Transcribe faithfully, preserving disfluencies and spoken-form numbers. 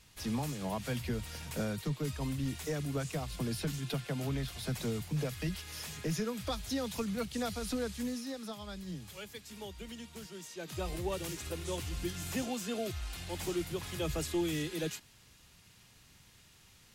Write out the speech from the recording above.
Effectivement, mais on rappelle que euh, Toko Ekambi et Aboubacar sont les seuls buteurs camerounais sur cette euh, Coupe d'Afrique. Et c'est donc parti entre le Burkina Faso et la Tunisie, Hamza Ramani. Ouais, effectivement, deux minutes de jeu ici à Garoua, dans l'extrême nord du pays. zéro zéro entre le Burkina Faso et, et la Tunisie.